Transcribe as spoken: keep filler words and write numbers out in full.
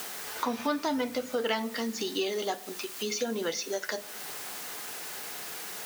Conjuntamente fue Gran Canciller de la Pontificia Universidad Católica.